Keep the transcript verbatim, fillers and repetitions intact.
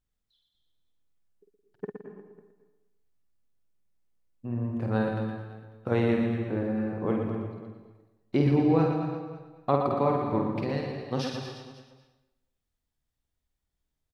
مم. تمام. طيب آه، قول لي، ايه هو اكبر بركان نشط؟